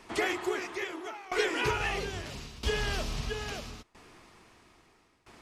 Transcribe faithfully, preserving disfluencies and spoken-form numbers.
Get quit, get right, get ready. Yeah, yeah.